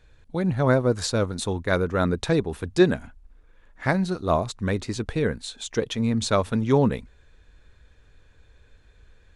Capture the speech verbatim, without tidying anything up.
When, however, the servants all gathered round the table for dinner, Hans at last made his appearance, stretching himself and yawning.